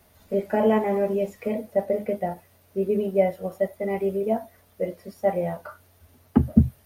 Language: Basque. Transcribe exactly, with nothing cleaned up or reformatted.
Elkarlan hori esker, txapelketa biribilaz gozatzen ari dira bertsozaleak.